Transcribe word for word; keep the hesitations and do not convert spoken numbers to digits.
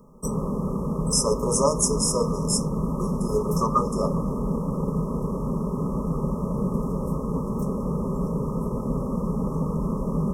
sei presenze, sei mesi, quindi un giorno intero.